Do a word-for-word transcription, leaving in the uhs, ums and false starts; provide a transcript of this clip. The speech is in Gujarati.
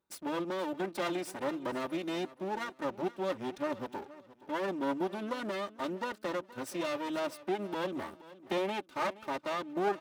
સ્મોલમાં ઓગણચાલીસ રન બનાવીને પૂરા પ્રભુત્વ હેઠળ હતો, પણ મહમુદુલ્લાહના અંદર તરફ ધસી આવેલા સ્પિન બોલમાં તેણે થાપ ખાતા મૂળ